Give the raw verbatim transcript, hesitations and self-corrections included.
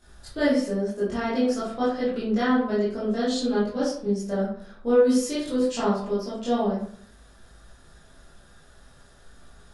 Places, the tidings of what had been done by the Convention at Westminster were received with transports of joy.